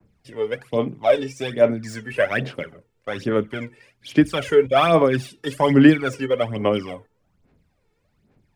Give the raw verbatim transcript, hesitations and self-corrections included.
ich immer weg von, weil ich sehr gerne diese Bücher reinschreibe. Weil ich jemand bin, steht zwar schön da, aber ich, ich formuliere das lieber nochmal neu so.